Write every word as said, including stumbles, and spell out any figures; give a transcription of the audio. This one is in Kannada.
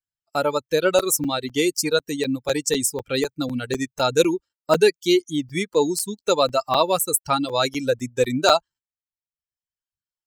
ಅರವತ್ತೆರಡರ ಸುಮಾರಿಗೆ ಚಿರತೆಯನ್ನು ಪರಿಚಯಿಸುವ ಪ್ರಯತ್ನವು ನಡೆದಿತ್ತಾದರೂ ಅದಕ್ಕೆ ಈ ದ್ವೀಪವು ಸೂಕ್ತವಾದ ಆವಾಸಸ್ಥಾನವಾಗಿಲ್ಲದಿದ್ದರಿಂದ